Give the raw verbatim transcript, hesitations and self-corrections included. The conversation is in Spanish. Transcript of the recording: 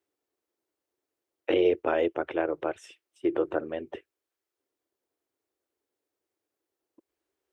Epa, epa, claro, parce. Sí, totalmente.